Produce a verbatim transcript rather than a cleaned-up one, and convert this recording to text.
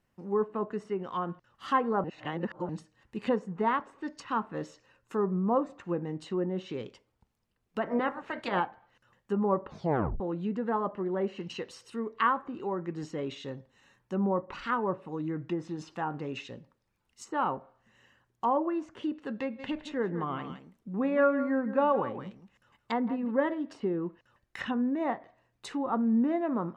we're focusing on high-level kind of ones because that's the toughest for most women to initiate. But never forget, the more powerful you develop relationships throughout the organization, the more powerful your business foundation. So, always keep the big picture in mind, where you're going, and be ready to commit to a minimum